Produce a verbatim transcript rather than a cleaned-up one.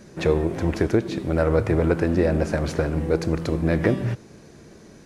ትምህርት ቤቶች ምናልባት የበለጠ እንጂ ያነሰ አይመስለንም በትምህርቱ ምክንያት ግን